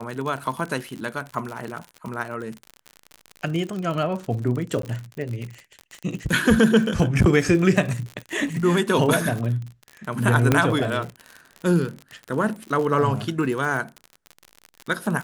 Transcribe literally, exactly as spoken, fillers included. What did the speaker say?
ไม่รู้ว่าเขาเข้าใจผิดแล้วก็ทำลายเราทำลายเราเลยอันนี้ต้องยอมรับว่าผมดูไม่จบนะเรื่องนี้ ผมดูไปครึ่งเรื่องดูไม่จบเพราะว่าหนังมันหนังมันอาจจะน่าเบื่อแล้วเออแต่ว่าเราเราลองคิดดูดิว่าลักษณะ